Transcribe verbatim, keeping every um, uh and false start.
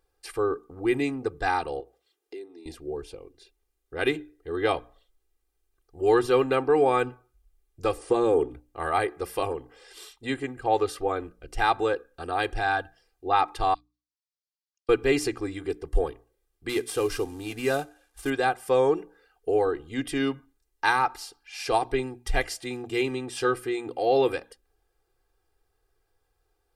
for winning the battle in these war zones. Ready? Here we go. War zone number one, the phone. All right, the phone. You can call this one a tablet, an iPad, laptop, but basically you get the point. Be it social media through that phone or YouTube, apps, shopping, texting, gaming, surfing, all of it.